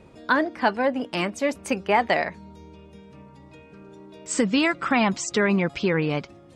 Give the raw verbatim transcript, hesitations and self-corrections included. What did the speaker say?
Uncover the answers together. Severe cramps during your period.